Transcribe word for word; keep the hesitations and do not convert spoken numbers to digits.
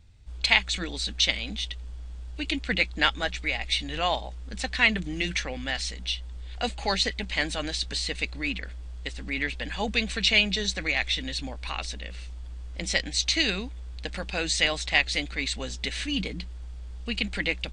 Tax rules have changed. We can predict not much reaction at all. It's a kind of neutral message. Of course, it depends on the specific reader. If the reader's been hoping for changes, the reaction is more positive. In sentence two, the proposed sales tax increase was defeated. We can predict a